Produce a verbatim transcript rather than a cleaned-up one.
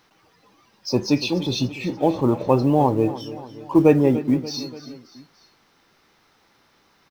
Cette section se situe entre le croisement avec Kőbányai út